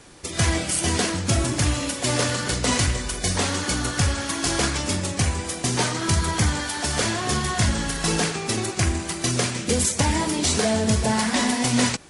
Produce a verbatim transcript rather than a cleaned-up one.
The Spanish lullaby.